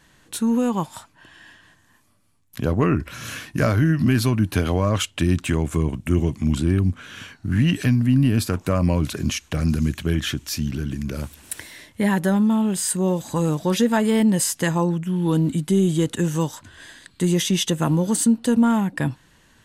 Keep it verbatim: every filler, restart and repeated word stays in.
Zuhörer. Jawohl. Ja, hü Maison du Terroir steht ja für Dürrup Museum. Wie in Wien ist das damals entstanden? Mit welchen Zielen, Linda? Ja, damals war äh, Roger Vaillannes, der hat eine Idee über die Geschichte von Morrison zu machen.